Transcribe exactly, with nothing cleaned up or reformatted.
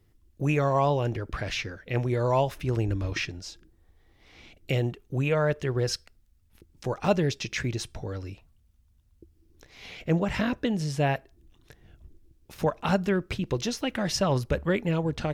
We are all under pressure, and we are all feeling emotions. And we are at the risk for others to treat us poorly. And what happens is that for other people, just like ourselves, but right now we're talking